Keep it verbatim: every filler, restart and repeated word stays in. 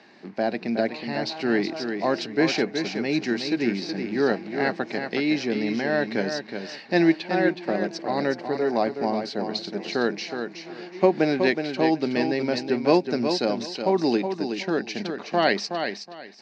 Vatican dicasteries, archbishops of major cities in Europe, Africa, Asia, and the Americas, and retired prelates honored for their lifelong service to the Church. Pope Benedict told the men they must devote themselves totally to the Church and to Christ.